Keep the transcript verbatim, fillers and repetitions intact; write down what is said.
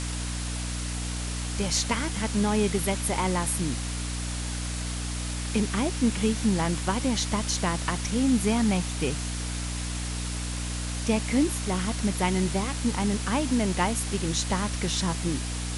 Der Staat hat neue Gesetze erlassen. Im alten Griechenland war der Stadtstaat Athen sehr mächtig. Der Künstler hat mit seinen Werken einen eigenen geistigen Staat geschaffen.